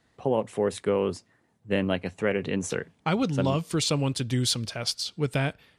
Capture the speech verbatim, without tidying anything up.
pullout force goes than like a threaded insert. I would so love for someone to do some tests with that,